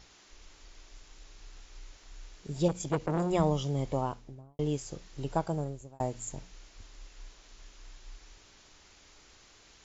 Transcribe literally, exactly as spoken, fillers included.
Я тебе поменял уже на эту на Алису. Или как она называется?